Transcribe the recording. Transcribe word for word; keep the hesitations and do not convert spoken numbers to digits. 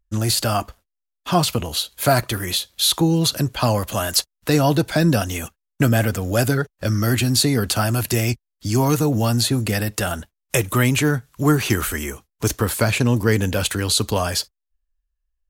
suddenly stop. Hospitals, factories, schools, and power plants, they all depend on you. No matter the weather, emergency, or time of day, you're the ones who get it done. At Grainger, we're here for you with professional-grade industrial supplies.